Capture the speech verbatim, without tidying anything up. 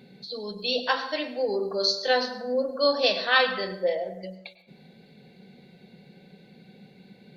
studi a Friburgo, Strasburgo e Heidelberg.